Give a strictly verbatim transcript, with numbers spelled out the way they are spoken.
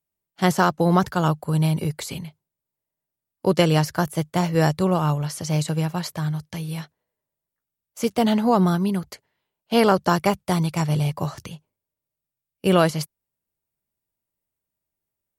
Hän saapuu matkalaukkuineen yksin. Utelias katse tähyää tuloaulassa seisovia vastaanottajia. Sitten hän huomaa minut, heilauttaa kättään ja kävelee kohti. Iloisesti